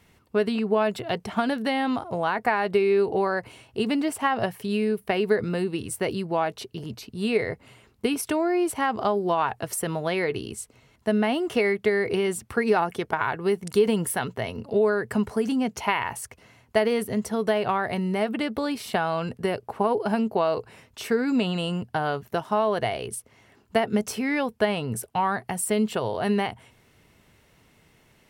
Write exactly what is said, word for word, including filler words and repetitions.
Whether you watch a ton of them like I do, or even just have a few favorite movies that you watch each year, these stories have a lot of similarities. The main character is preoccupied with getting something or completing a task. That is, until they are inevitably shown the quote-unquote true meaning of the holidays. That material things aren't essential and that